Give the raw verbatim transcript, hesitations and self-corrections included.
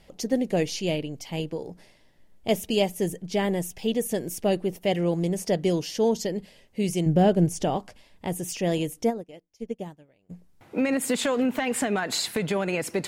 to the negotiating table. SBS's Janice Peterson spoke with Federal Minister Bill Shorten, who's in Bergenstock, as Australia's delegate to the gathering. Minister Shorten, thanks so much for joining us.